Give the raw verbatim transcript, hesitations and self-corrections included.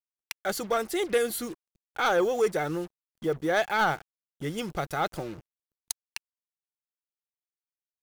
Asubɔnten dansu a ɛwɔ wagya no yɛ beae a yɛyi mpataa tɔn.